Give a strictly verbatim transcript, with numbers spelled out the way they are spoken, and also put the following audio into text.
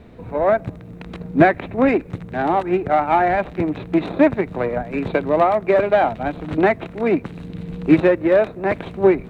For it next week. Now, he, uh, I asked him specifically. Uh, he said, well, I'll get it out. I said, next week. He said, yes, next week.